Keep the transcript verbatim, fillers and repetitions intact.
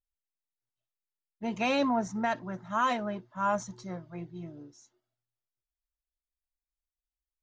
The game was met with highly positive reviews.